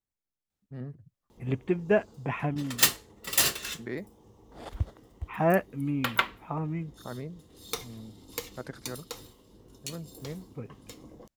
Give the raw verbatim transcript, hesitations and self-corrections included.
مم. اللي بتبدأ بحميم. بايه؟ حميم. حميم. حميم. مم. هات اختيارات. تقريبا اتنين. طيب